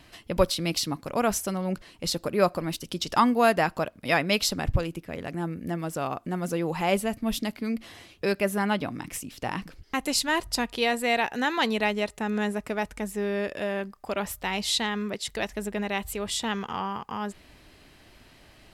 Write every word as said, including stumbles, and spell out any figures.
ja bocsi, mégsem, akkor orosz tanulunk, és akkor jó, akkor most egy kicsit angol, de akkor jaj, mégsem, mert politikailag nem, nem, az a, nem az a jó helyzet most nekünk. Ők ezzel nagyon megszívták. Hát és már csak ki azért nem annyira egyértelmű ez a következő ö, korosztály sem, vagy következő generáció sem a, az